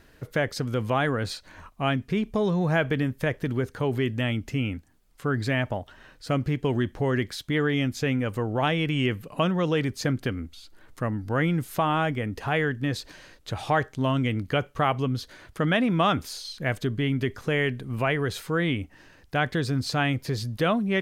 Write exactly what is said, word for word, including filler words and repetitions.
effects of the virus on people who have been infected with covid nineteen. For example, some people report experiencing a variety of unrelated symptoms, from brain fog and tiredness to heart, lung, and gut problems for many months after being declared virus-free. Doctors and scientists don't yet